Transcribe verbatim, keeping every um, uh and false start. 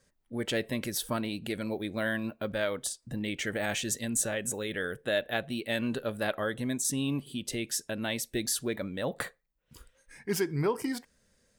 which I think is funny given what we learn about the nature of Ash's insides later, that at the end of that argument scene, he takes a nice big swig of milk. Is it milk he's...